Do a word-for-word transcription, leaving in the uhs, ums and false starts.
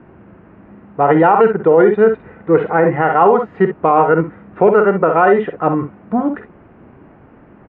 Variabel bedeutet, durch einen heraushebbaren vorderen Bereich am Bug